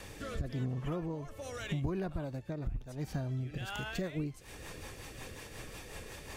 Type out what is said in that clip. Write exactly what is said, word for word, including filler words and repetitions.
La tiene un robo, vuela para atacar la fortaleza mientras que Chewie